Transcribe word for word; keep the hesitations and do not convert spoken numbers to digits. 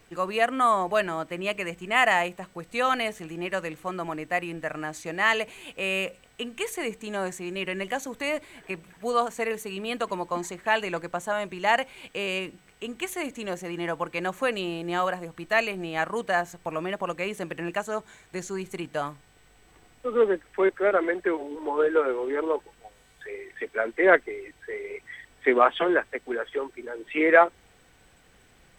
El gobierno, bueno, tenía que destinar a estas cuestiones el dinero del Fondo Monetario Internacional. Eh, ¿En qué se destinó ese dinero? En el caso de usted, que pudo hacer el seguimiento como concejal de lo que pasaba en Pilar, eh, ¿en qué se destinó ese dinero? Porque no fue ni, ni a obras de hospitales, ni a rutas, por lo menos por lo que dicen, pero en el caso de su distrito. Yo creo que fue claramente un modelo de gobierno como se, se plantea, que se, se basó en la especulación financiera,